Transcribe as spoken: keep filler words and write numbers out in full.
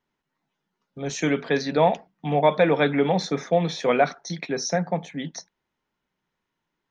Monsieur le président, mon rappel au règlement se fonde sur l'article cinquante-huit.